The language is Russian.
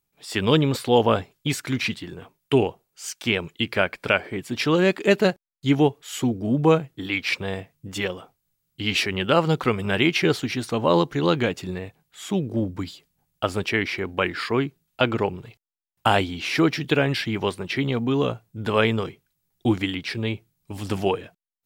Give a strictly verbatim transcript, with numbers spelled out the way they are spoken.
Синоним слова «исключительно». То, с кем и как трахается человек, это его сугубо личное дело. Еще недавно, кроме наречия, существовало прилагательное «сугубый», означающее «большой», «огромный». А еще чуть раньше его значение было двойной, увеличенный вдвое.